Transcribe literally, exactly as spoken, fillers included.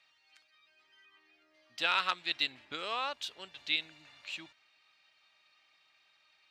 Da haben wir den Bird und den Cube